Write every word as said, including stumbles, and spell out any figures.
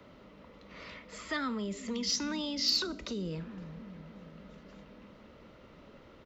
самые смешные шутки.